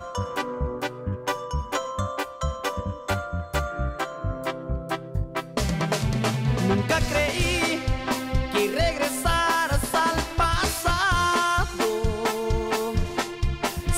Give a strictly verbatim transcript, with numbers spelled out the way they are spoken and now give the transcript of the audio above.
Nunca creí que regresaras al pasado.